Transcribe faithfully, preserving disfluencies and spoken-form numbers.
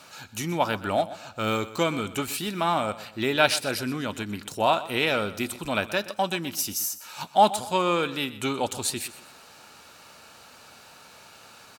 du noir et blanc, euh, comme deux films, hein, Les Lâches s'agenouillent en deux mille trois et euh, Des trous dans la tête en deux mille six. Entre les deux, entre ces films,